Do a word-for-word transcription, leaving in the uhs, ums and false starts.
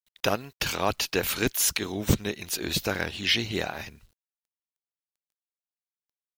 Dann trat der Fritz Gerufene ins österreichische Heer ein.